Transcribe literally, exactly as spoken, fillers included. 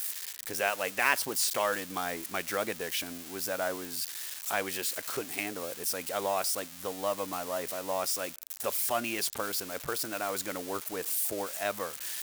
Because that, like, that's what started my, my drug addiction, was that I was, I was just, I couldn't handle it. It's like I lost, like, the love of my life. I lost, like, the funniest person, my person that I was going to work with forever.